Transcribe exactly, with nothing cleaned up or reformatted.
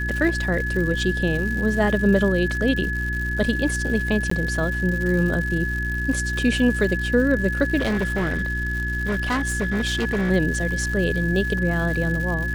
The first heart through which he came was that of a middle-aged lady, but he instantly fancied himself in the room of the Institution for the Cure of the Crooked and Deformed, where casts of misshapen limbs are displayed in naked reality on the wall.